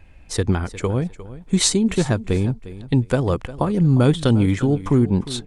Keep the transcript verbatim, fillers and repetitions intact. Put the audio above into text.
said Mountjoy, who seemed to have been enveloped by a most unusual prudence.